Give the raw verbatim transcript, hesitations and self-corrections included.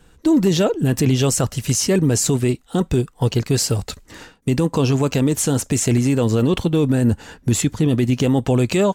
Donc déjà, l'intelligence artificielle m'a sauvé un peu, en quelque sorte. Mais donc quand je vois qu'un médecin spécialisé dans un autre domaine me supprime un médicament pour le cœur,